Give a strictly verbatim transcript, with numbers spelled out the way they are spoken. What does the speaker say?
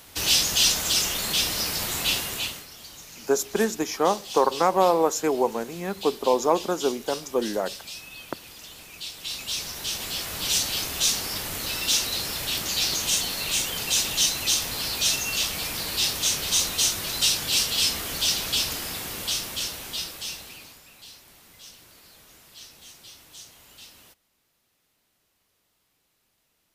Després d'això tornava a la seua mania contra els altres habitants del llac.